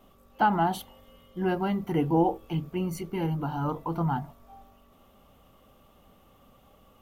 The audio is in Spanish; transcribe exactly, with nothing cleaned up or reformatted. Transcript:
Tamás luego entregó el príncipe al embajador otomano.